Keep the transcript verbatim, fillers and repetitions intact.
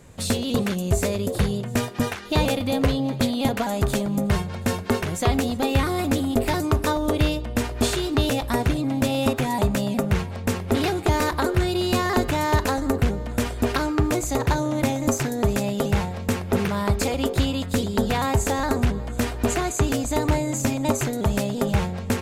shi ne sarki ya yarda min iya bakin mu zami bayani kan aure shi ne abin da ya dame mu yau ga amarya ga ango an musu auren soyayya matar kirki ya samu za su yi zaman su na soyayya